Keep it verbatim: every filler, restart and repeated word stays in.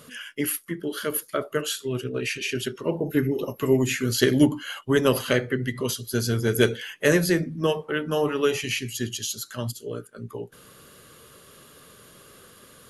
If people have uh, personal relationships, they probably would approach you and say, look, we're not happy because of this and that, that. And if they not no relationships, they just cancel it and go.